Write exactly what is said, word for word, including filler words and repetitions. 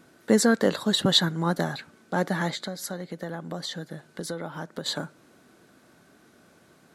بذار دلخوش باشن مادر. بعد هشتاد ساله که دلم باز شده، بذار راحت باشن.